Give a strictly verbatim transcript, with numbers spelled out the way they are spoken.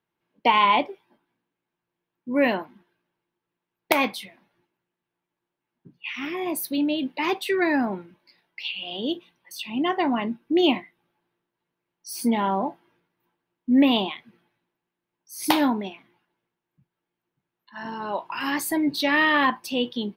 bed, room, bedroom. Yes, we made bedroom. Okay, let's try another one. Mirror, snow, man, snowman. Oh, awesome job taking